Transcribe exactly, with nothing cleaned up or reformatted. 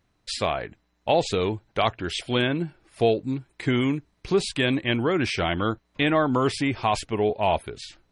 side. Also, Doctors Flynn, Fulton, Kuhn, Pliskin, and Rodesheimer in our Mercy Hospital office.